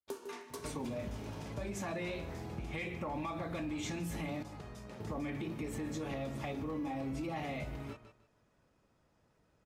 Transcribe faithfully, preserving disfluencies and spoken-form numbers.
हो गए। कई सारे हेड ट्रॉमा का कंडीशंस हैं, ट्रॉमेटिक केसेस जो है, फाइब्रोमाइल्जिया है,